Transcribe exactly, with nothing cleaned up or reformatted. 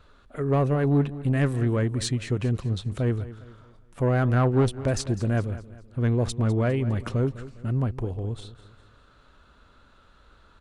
Rather I would in every way beseech your gentleness and favour, for I am now worse bested than ever, having lost my way, my cloak, and my poor horse.